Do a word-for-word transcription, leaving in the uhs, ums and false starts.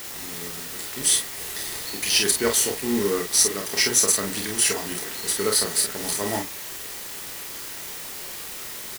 tous. Et puis j'espère surtout euh, que la prochaine, ça sera une vidéo sur un livre. Parce que là, ça, ça commence vraiment